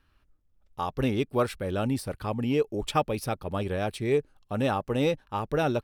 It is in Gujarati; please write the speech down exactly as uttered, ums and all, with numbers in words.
આપણે એક વર્ષ પહેલાંની સરખામણીએ ઓછા પૈસા કમાઈ રહ્યા છીએ અને આપણે આપણા લક્ષ્ય